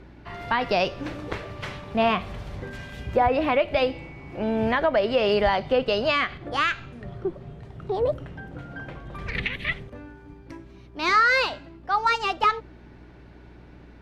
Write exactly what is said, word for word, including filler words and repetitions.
Ba chị. Nè, chơi với Harry đi. Ừ, nó có bị gì là kêu chị nha. Dạ. Mẹ ơi, con qua nhà Trâm